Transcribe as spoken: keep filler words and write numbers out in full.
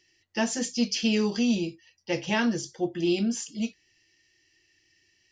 Das ist die Theorie, der Kern des Problems liegt